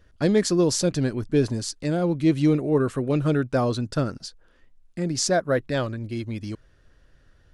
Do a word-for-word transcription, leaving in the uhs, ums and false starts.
I mix a little sentiment with business, and I will give you an order for one hundred thousand tons. And he sat right down and gave me the order.